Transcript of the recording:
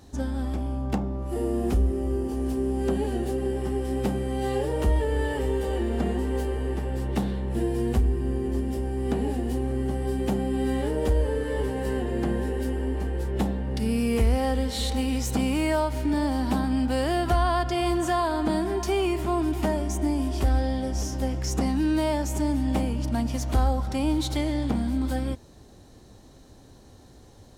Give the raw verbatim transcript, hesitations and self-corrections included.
Die Erde schließt die offene Hand, bewahrt den Samen tief und fest. Nicht alles wächst im ersten Licht, manches braucht den stillen Rest.